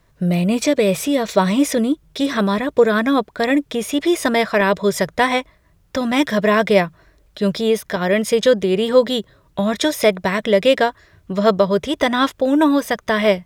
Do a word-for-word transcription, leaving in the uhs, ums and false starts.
मैंने जब ऐसी अफवाहें सुनीं कि हमारा पुराना उपकरण किसी भी समय खराब हो सकता है, तो मैं घबरा गया, क्योंकि इस कारण से जो देरी होगी और जो सेटबैक लगेगा, वह बहुत ही तनावपूर्ण हो सकता है।